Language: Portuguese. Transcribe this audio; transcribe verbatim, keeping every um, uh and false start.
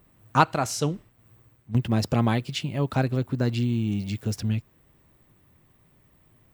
atração, muito mais para marketing, é o cara que vai cuidar de, de customer